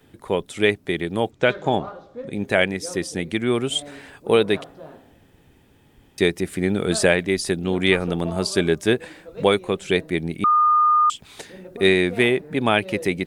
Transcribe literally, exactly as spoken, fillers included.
kod rehberi nokta com internet sitesine giriyoruz. Oradaki inisiyatifinin özelliği ise Nuriye Hanım'ın hazırladığı boykot rehberini e, ve bir markete git.